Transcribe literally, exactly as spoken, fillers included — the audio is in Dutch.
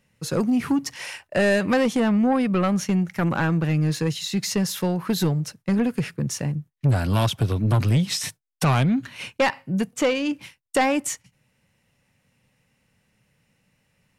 Dat is ook niet goed. Uh, maar dat je daar een mooie balans in kan aanbrengen, zodat je succesvol, gezond en gelukkig kunt zijn. Nou, last but not least, time. Ja, de T, tijd.